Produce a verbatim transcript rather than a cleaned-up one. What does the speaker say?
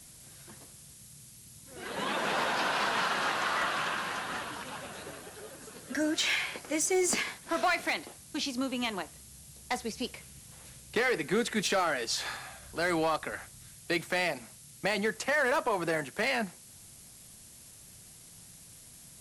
Gooch, this is her boyfriend, who she's moving in with, as we speak. Gary, the Gooch Gutierrez. Larry Walker. Big fan. Man, you're tearing it up over there in Japan.